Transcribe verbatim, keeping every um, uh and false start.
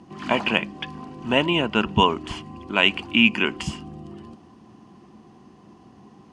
attract many other birds like egrets.